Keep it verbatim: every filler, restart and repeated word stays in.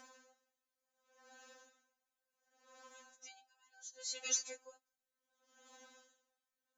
Ты не говорил, что сибирский кот?